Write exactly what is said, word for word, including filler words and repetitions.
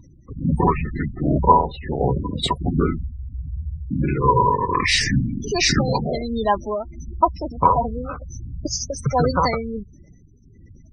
Ouais, j'ai fait le tour sur un certain mail. Mais euh, je suis... Je suis vraiment... T'avais mis la voix. Oh, t'avais mis la voix. Je savais que t'avais mis